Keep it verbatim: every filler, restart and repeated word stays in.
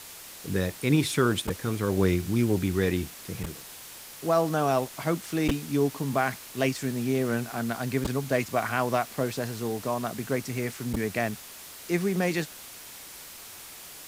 that any surge that comes our way, we will be ready to handle. Well, Noel, hopefully you'll come back later in the year and, and, and give us an update about how that process has all gone. That'd be great to hear from you again. If we may just